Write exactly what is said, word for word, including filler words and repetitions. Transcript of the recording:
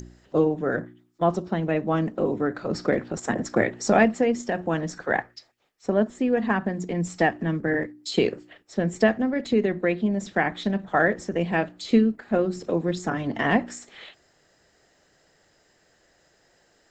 over multiplying by one over cos squared plus sine squared. So I'd say step one is correct. So let's see what happens in step number two. So in step number two, they're breaking this fraction apart. So they have two cos over sine x.